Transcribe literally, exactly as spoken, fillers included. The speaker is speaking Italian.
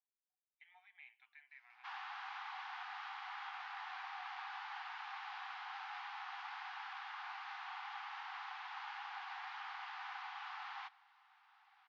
Il movimento tendeva a...